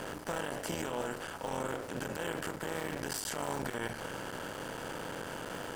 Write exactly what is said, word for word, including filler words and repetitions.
parati or or the better prepared, the stronger.